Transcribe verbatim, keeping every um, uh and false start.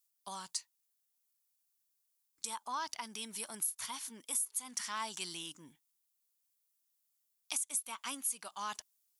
Ort. Der Ort, an dem wir uns treffen, ist zentral gelegen. Es ist der einzige Ort,